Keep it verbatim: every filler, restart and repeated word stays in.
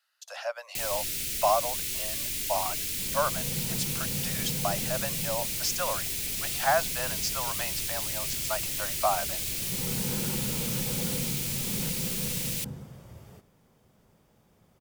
to Heaven Hill bottled in bond bourbon. It's produced by Heaven Hill Distillery, which has been and still remains family-owned since nineteen thirty-five. And